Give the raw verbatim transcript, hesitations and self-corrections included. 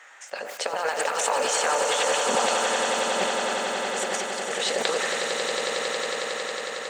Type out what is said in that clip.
叫他来打扫一下卫生什么的，先对。